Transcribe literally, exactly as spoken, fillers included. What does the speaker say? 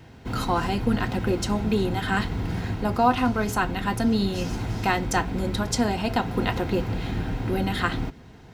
ขอให้คุณอัธกฤษโชคดีนะคะแล้วก็ทางบริษัทนะคะจะมีการจัดเงินชดเชยให้กับคุณอัธกฤษด้วยนะคะ